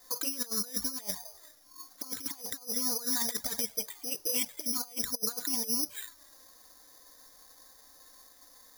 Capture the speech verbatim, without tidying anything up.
okay, number जो है forty five thousand one hundred thirty six ये एट से डिवाइड होगा कि नहीं,